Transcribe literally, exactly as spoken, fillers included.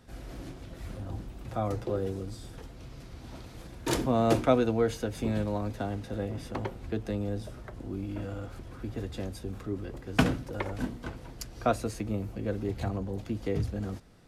you know, power play was uh, probably the worst I've seen in a long time today. So good thing is we uh, we get a chance to improve it because that uh, cost us the game. We got to be accountable. P K has been a